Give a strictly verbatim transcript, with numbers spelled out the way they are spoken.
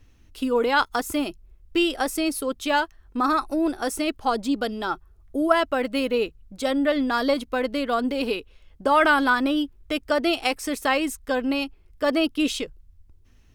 खियोड़ेआ असें भी असें सोचेआ महां हून असें फौजी बनना उ'ऐ पढ़दे रेह् जनरल नालेज पढ़दे रौंह्दे हे दौड़ां लाने ई ते कदें एक्सरसाइज करने कदें किश